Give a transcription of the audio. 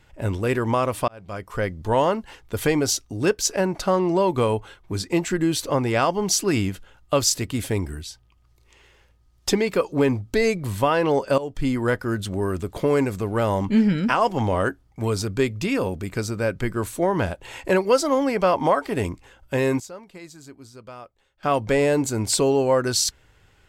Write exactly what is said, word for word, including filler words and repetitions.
and later modified by Craig Braun, the famous Lips and Tongue logo was introduced on the album sleeve of Sticky Fingers. Tamika, when big vinyl L P records were the coin of the realm, mm-hmm. album art was a big deal because of that bigger format. And it wasn't only about marketing. In some cases, it was about how bands and solo artists